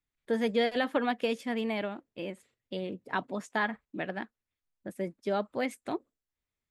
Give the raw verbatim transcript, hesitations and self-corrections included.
Entonces yo de la forma que he hecho dinero es eh, apostar, ¿verdad? Entonces yo apuesto